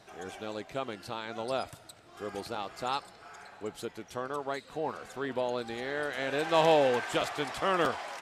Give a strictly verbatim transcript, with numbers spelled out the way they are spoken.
Here's Nelly Cummings high on the left. Dribbles out top. Whips it to Turner, right corner. Three ball in the air and in the hole. Justin Turner.